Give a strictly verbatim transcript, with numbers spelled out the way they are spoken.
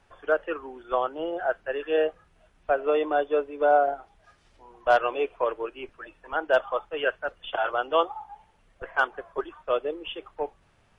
صورت روزانه از طریق فضای مجازی و برنامه کاربردی پلیس من درخواستایی از سمت شهروندان به سمت پلیس صادر میشه که خب